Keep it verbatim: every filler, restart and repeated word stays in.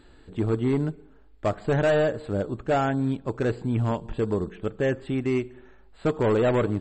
hodin pak sehraje své utkání okresního přeboru čtvrté třídy Sokol Javornice